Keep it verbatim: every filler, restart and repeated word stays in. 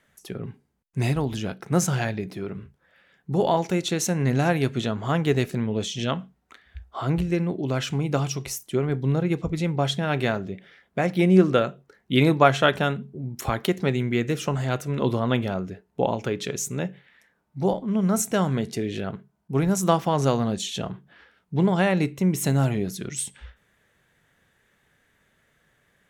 istiyorum? Neler olacak? Nasıl hayal ediyorum? Bu altı ay içerisinde neler yapacağım? Hangi hedeflerime ulaşacağım? Hangilerine ulaşmayı daha çok istiyorum ve bunları yapabileceğim başka neler geldi? Belki yeni yılda, yeni yıl başlarken fark etmediğim bir hedef şu an hayatımın odağına geldi bu altı ay içerisinde. Bunu nasıl devam ettireceğim? Burayı nasıl daha fazla alan açacağım? Bunu hayal ettiğim bir senaryo yazıyoruz.